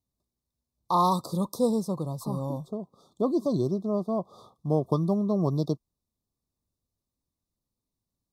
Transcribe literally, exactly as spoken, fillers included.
아 그렇게 해석을 아 하세요. 그렇죠. 여기서 예를 들어서 뭐 권성동 원내대